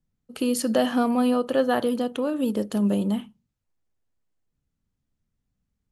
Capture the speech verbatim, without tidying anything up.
que isso derrama em outras áreas da tua vida também, né?